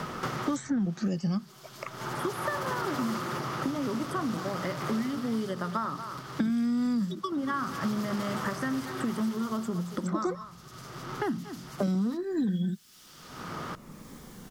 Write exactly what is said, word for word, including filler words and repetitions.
소스는 뭐 뿌려야 되나? 소스는 그냥 여기처럼 먹어. 올리브 오일에다가 음. 소금이랑 아니면은 발사믹 이 정도 해가지고 먹던가. 소금? 응. 음.